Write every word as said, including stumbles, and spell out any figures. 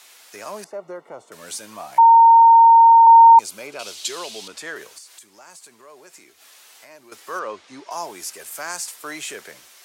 They always have their customers in mind. Is made out of durable materials to last and grow with you. And with Burrow, you always get fast, free shipping.